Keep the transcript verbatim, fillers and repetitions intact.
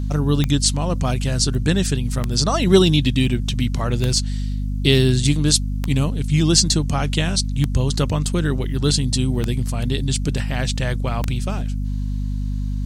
A lot of really good smaller podcasts that are benefiting from this. And all you really need to do to, to be part of this is you can just, you know, if you listen to a podcast, you post up on Twitter what you're listening to, where they can find it, and just put the hashtag W O W P five.